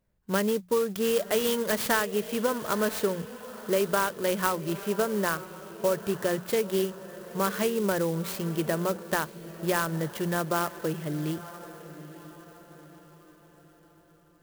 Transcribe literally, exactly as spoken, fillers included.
ꯃꯅꯤꯄꯨꯔꯒꯤ ꯑꯏꯪ ꯑꯁꯥꯒꯤ ꯐꯤꯚꯝ ꯑꯃꯁꯨꯡ ꯂꯩꯕꯥꯛ ꯂꯩꯍꯥꯎꯒꯤ ꯐꯤꯚꯝꯅ ꯍꯣꯔꯇꯤꯀꯜꯆꯔꯒꯤ ꯃꯍꯩ ꯃꯔꯣꯡꯁꯤꯡꯒꯤꯗꯃꯛꯇ ꯌꯥꯝꯅ ꯆꯨꯅꯕ ꯑꯣꯏꯍꯜꯂꯤ꯫